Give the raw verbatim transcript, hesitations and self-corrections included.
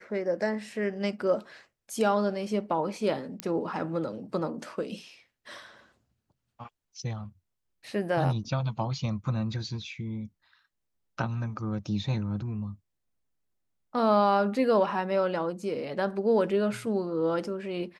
退的，但是那个交的那些保险就还不能不能退。这样，是的，那你交的保险不能就是去当那个抵税额度吗？呃，这个我还没有了解耶，但不过我这个数额就是